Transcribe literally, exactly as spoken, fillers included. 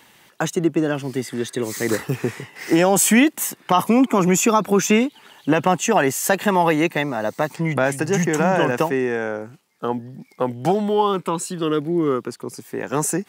Achetez des pédales argentées si vous achetez le Rockrider. Et ensuite, par contre, quand je me suis rapproché, la peinture, elle est sacrément rayée quand même. Elle n'a pas tenu bah, du, du tout dans le temps. C'est-à-dire que là, elle a fait euh, un, un bon mois intensif dans la boue euh, parce qu'on s'est fait rincer.